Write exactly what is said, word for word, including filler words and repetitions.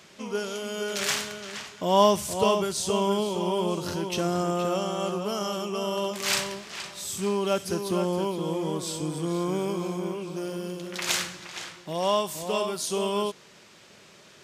آفتاب سرخ کربلا صورت تو سوزونده. آفتاب سرخ